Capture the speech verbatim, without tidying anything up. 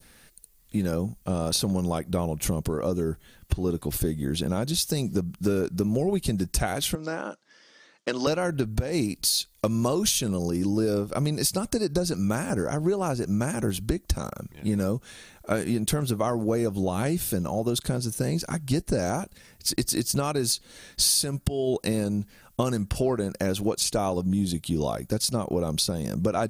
you know, uh, someone like Donald Trump or other political figures. And I just think the, the, the more we can detach from that and let our debates emotionally live. I mean, it's not that it doesn't matter. I realize it matters big time, yeah. you know, uh, in terms of our way of life and all those kinds of things. I get that. It's, it's, it's not as simple and unimportant as what style of music you like. That's not what I'm saying. But I,